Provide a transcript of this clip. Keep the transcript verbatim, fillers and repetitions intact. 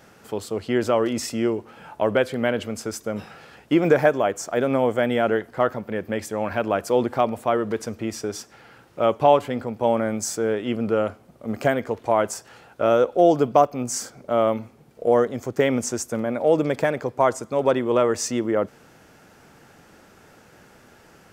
So here's our E C U, our battery management system. Even the headlights. I don't know of any other car company that makes their own headlights. All the carbon fiber bits and pieces, uh, powertrain components, uh, even the mechanical parts, uh, all the buttons um, or infotainment system, and all the mechanical parts that nobody will ever see. We are